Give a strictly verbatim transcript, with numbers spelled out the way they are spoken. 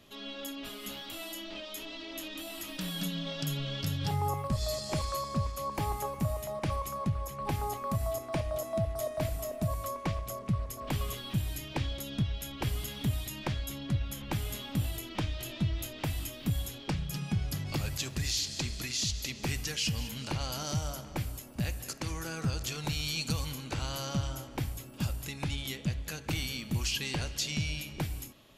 সন্ধ্যা একতোড়া রজনীগন্ধা হাতে নিয়ে একাকী বসে আছি।